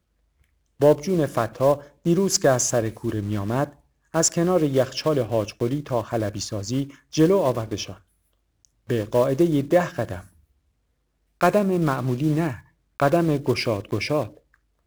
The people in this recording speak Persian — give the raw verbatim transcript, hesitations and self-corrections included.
بابجون فتا دیروز که از سر کوره می آمد، از کنار یخچال حاج قلی تا حلبی سازی جلو آوردشان. به قاعده ی ده قدم. قدم معمولی نه، قدم گشاد گشاد.